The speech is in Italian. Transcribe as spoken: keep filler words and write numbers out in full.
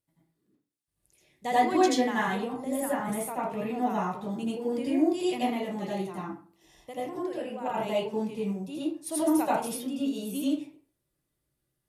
Dal due gennaio l'esame è stato rinnovato nei contenuti e nelle modalità. Per quanto riguarda i contenuti, sono stati suddivisi